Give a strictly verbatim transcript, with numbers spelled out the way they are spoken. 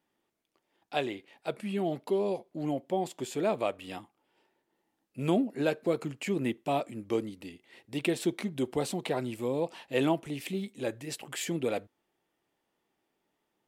Allez, appuyons encore où l'on pense que cela va bien. Non, l'aquaculture n'est pas une bonne idée. Dès qu'elle s'occupe de poissons carnivores, elle amplifie la destruction de la